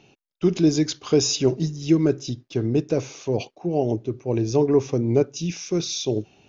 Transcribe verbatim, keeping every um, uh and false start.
Toutes les expressions idiomatiques métaphores courantes pour les anglophones natifs sont